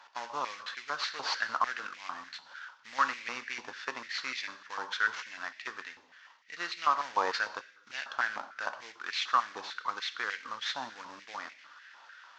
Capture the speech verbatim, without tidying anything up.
Although, to restless and ardent minds, morning may be the fitting season for exertion and activity, it is not always at the, that time that hope is strongest or the spirit most sanguine and buoyant.